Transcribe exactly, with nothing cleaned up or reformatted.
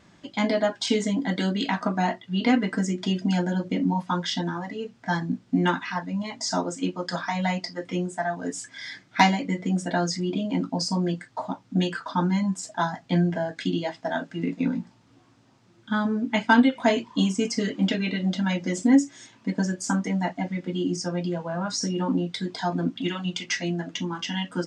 I ended up choosing Adobe Acrobat Reader because it gave me a little bit more functionality than not having it. So I was able to highlight the things that I was highlight the things that I was reading and also make co make comments uh, in the P D F that I would be reviewing. Um, I found it quite easy to integrate it into my business because it's something that everybody is already aware of. So you don't need to tell them, you don't need to train them too much on it because